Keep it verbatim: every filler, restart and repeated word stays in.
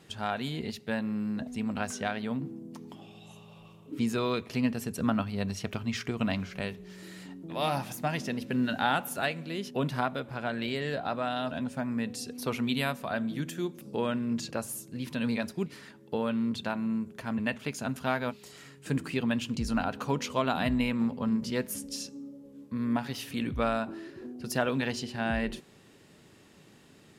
Charlie, ich bin siebenunddreißig Jahre jung. Wieso klingelt das jetzt immer noch hier? Ich habe doch nicht Stören eingestellt. Boah, was mache ich denn? Ich bin ein Arzt eigentlich und habe parallel aber angefangen mit Social Media, vor allem YouTube. Und das lief dann irgendwie ganz gut. Und dann kam eine Netflix-Anfrage. Fünf queere Menschen, die so eine Art Coach-Rolle einnehmen. Und jetzt mache ich viel über soziale Ungerechtigkeit.